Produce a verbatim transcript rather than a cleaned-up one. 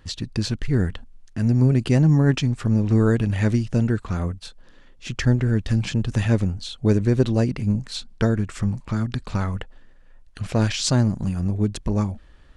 It disappeared, and the moon again emerging from the lurid and heavy thunderclouds, she turned her attention to the heavens, where the vivid lightnings darted from cloud to cloud and flashed silently on the woods below.